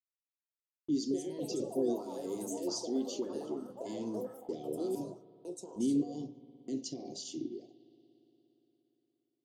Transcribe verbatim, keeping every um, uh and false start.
He's married to Hawaii and has three children, Angawa, Nima, and Tashiya.